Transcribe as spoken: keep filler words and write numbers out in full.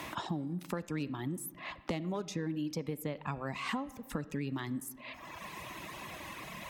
home for three months. Then we'll journey to visit our health for three months.